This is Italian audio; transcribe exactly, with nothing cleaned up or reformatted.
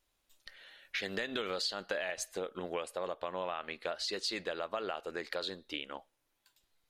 Scendendo il versante est lungo la strada panoramica si accede alla vallata del Casentino.